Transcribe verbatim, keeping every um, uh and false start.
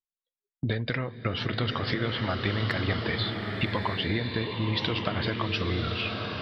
Dentro, los frutos cocidos se mantienen calientes, y por consiguiente listos para ser consumidos.